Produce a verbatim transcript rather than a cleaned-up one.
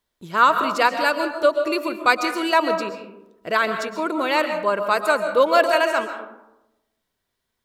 ह्या फ्रिजाक लागून तकली फुटपाचीच उरल्या म्हजी. रांदचीकूड म्हळ्यार बर्फाचो दोंगर जाला सामको!